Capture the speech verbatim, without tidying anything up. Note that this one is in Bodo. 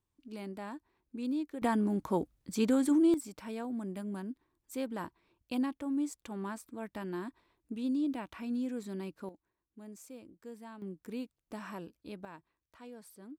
ग्लेन्टआ बिनि गोदान मुंखौ जिद'जौनि जिथाइयाव मोनदोंमोन जेब्ला एनाट'मिस्ट थमास वार्टनआ बिनि दाथायनि रुजुनायखौ मोनसे गोजाम ग्रीक दाहाल एबा थाय'सजों